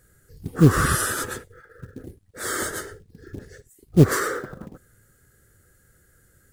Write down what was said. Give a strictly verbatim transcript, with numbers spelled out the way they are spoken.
Oof. Oof.